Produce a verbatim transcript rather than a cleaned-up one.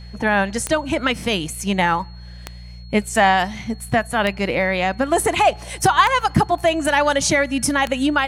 throne. Just don't hit my face, you know. It's uh, it's that's not a good area. But listen, hey, so I have a couple things that I want to share with you tonight that you might